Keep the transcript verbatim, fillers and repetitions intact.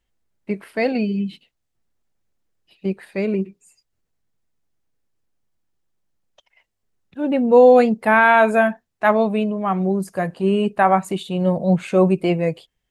Fico feliz, fico feliz. Tudo de boa em casa. Tava ouvindo uma música aqui, tava assistindo um show que teve aqui